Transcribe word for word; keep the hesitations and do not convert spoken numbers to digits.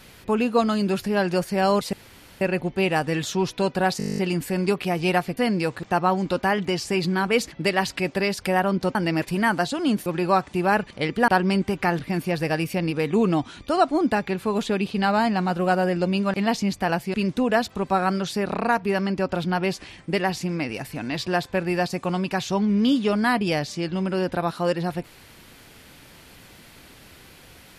Polígono industrial de Oceaor se recupera del susto tras el incendio que ayer afectó, que estaba un total de seis naves, de las que tres quedaron totalmente mercinadas. Un incendio obligó a activar el plan totalmente Agencias de Galicia nivel uno. Todo apunta a que el fuego se originaba en la madrugada del domingo en las instalaciones pinturas, propagándose rápidamente a otras naves de las inmediaciones. Las pérdidas económicas son millonarias y el número de trabajadores afectados